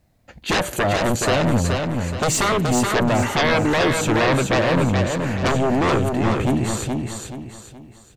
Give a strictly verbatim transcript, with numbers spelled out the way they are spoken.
Jephthah and Samuel. He saved you from that hard life surrounded by enemies, and you lived in peace.